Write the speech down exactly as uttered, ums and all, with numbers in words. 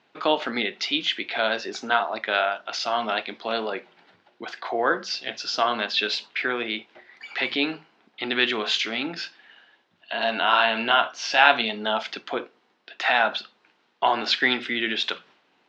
difficult for me to teach because it's not like a, a song that I can play like with chords. It's a song that's just purely picking individual strings, and I am not savvy enough to put the tabs on the screen for you to just to